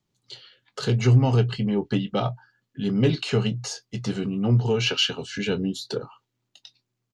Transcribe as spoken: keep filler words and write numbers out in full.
Très durement réprimés aux Pays-Bas, les Melchiorites étaient venus nombreux chercher refuge à Münster.